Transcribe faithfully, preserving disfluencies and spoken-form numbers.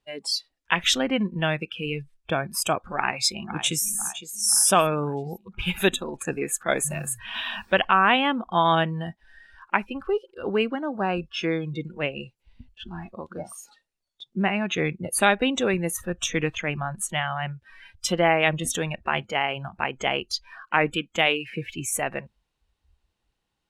actually didn't know the key of don't stop writing, which is, which is so pivotal to this process. But I am on, I think we we went away June, didn't we? July, August, yes. May or June. So I've been doing this for two to three months now. I'm today I'm just doing it by day, not by date. I did day fifty-seven.